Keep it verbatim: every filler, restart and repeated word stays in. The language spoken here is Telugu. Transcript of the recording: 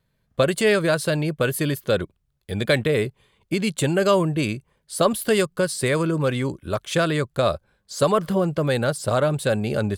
పరిచయ వ్యాసాన్ని పరిశీలిస్తారు, ఎందుకంటే ఇది చిన్నగా ఉండి సంస్థ యొక్క సేవలు మరియు లక్ష్యాల యొక్క సమర్థవంతమైన సారాంశాన్ని అందిస్తుంది.